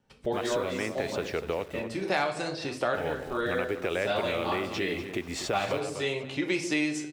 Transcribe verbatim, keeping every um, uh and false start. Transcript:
Ma solamente ai sacerdoti? In two thousand, she started her career. Non avete letto nella legge che di sabato